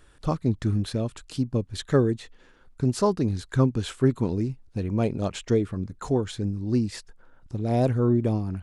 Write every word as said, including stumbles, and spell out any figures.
talking to himself to keep up his courage, consulting his compass frequently that he might not stray from the course in the least. The lad hurried on,